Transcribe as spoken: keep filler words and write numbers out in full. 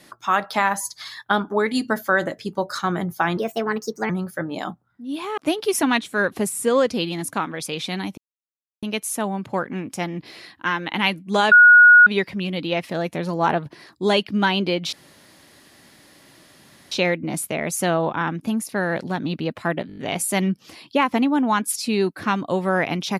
podcast. Um, where do you prefer that people come and find you if they want to keep learning from you? Yeah. Thank you so much for facilitating this conversation. I think, I think it's so important. And, um, and I love your community. I feel like there's a lot of like-minded sharedness there. So um, thanks for letting me be a part of this. And yeah, if anyone wants to come over and check